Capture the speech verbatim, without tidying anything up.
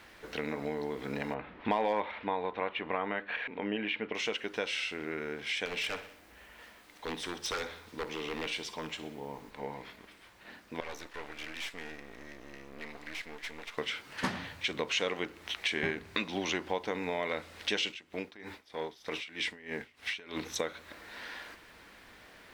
Trener mówił, że nie ma. Mało, mało tracił bramek. No, mieliśmy troszeczkę też yy, szczęścia w końcówce. Dobrze, że mecz się skończył, bo, bo dwa razy prowadziliśmy i nie mogliśmy utrzymać choć czy do przerwy, czy dłużej potem, no ale cieszy się punkty, co straciliśmy w Siedlcach.